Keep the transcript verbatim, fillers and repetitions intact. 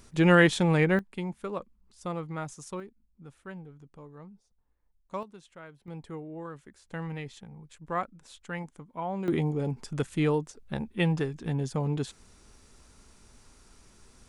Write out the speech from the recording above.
A generation later, King Philip, son of Massasoit, the friend of the Pilgrims, called his tribesmen to a war of extermination, which brought the strength of all New England to the field and ended in his own destruction.